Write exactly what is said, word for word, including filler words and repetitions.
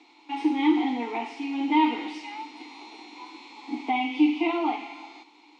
to them in their rescue endeavors. Thank you, Kelly.